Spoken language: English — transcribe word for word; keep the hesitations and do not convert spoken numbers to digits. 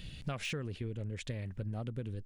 Now surely he would understand, but not a bit of it.